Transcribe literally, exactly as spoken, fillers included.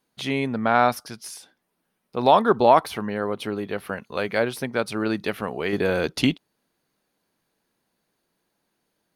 Gene, the masks, it's the longer blocks for me are what's really different. Like, I just think that's a really different way to teach.